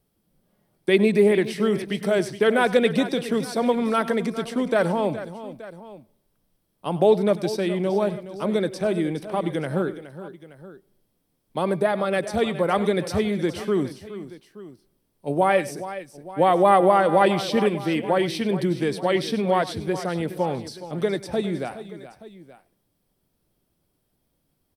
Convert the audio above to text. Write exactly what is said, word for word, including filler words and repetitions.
They need to hear the truth because they're not going to get the truth. Some of them are not going to get the truth at home. I'm bold enough to say, you know what? I'm going to tell you, and it's probably going to hurt. Mom and Dad might not tell you, but I'm going to tell you the truth. Or why it's why why why why you shouldn't vape, why you shouldn't do this, why you shouldn't watch this on your phones. I'm going to tell you that.